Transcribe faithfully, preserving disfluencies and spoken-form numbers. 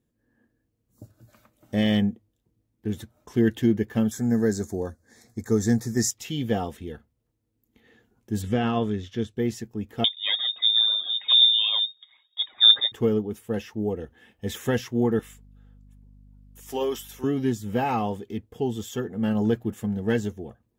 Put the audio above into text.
and there's a clear tube that comes from the reservoir. It goes into this T valve here. This valve is just basically cut the toilet with fresh water. As fresh water flows through this valve, it pulls a certain amount of liquid from the reservoir.